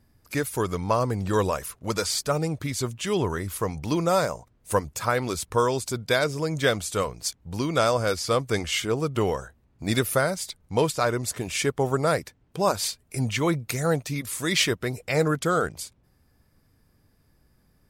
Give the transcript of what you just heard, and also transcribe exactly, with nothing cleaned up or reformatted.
Gift for the mom in your life with a stunning piece of jewelry from Blue Nile. From timeless pearls to dazzling gemstones, Blue Nile has something she'll adore. Need it fast? Most items can ship overnight. Plus, enjoy guaranteed free shipping and returns.